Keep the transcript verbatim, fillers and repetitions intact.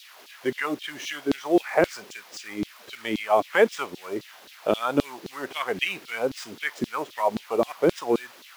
the go-to shoe. There's a little hesitancy to me offensively. Uh, I know we were talking defense and fixing those problems, but offensively,